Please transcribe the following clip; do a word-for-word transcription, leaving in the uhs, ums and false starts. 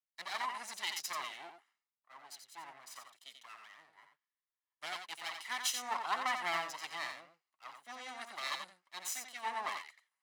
And I don't hesitate to tell you, I always consider myself to keep down my anger, that if I catch you on my grounds again, I'll fill you with lead and sink you in a lake.